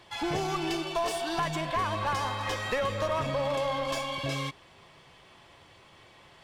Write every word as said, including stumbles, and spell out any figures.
Juntos la llegada de otro amor.